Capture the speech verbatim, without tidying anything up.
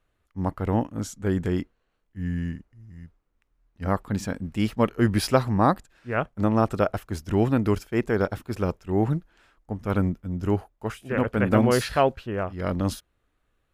macaron is dat je, dat je, je, je ja, ik kan niet zeggen deeg, maar je beslag maakt. Ja. En dan laat je dat even drogen. En door het feit dat je dat even laat drogen, komt daar een, een droog korstje ja, op. En dan een mooi schelpje, ja. Ja, en dan